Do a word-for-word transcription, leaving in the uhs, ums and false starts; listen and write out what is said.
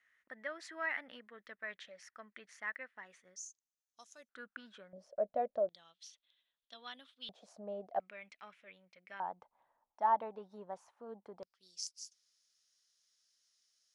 But those who are unable to purchase complete sacrifices offer two pigeons or turtle doves, the one of which is made a burnt offering to God, the other they give as food to the priests.